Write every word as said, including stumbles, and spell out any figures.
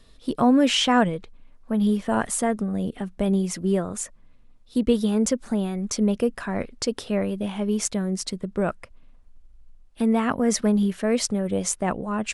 He almost shouted when he thought suddenly of Benny's wheels. He began to plan to make a cart to carry the heavy stones to the brook. And that was when he first noticed that watch